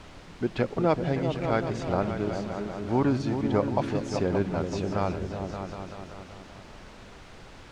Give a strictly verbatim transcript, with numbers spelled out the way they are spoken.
Mit der Unabhängigkeit des Landes wurde sie wieder offizielle Nationalität.